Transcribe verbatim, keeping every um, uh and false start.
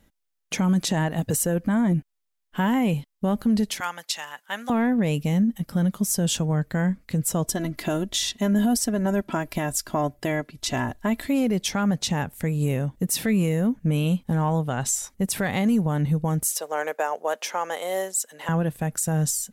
Trauma Chat Episode nine. Hi, welcome to Trauma Chat. I'm Laura Reagan, a clinical social worker, consultant, and coach, and the host of another podcast called Therapy Chat. I created Trauma Chat for you. It's for you, me, and all of us. It's for anyone who wants to learn about what trauma is and how it affects us,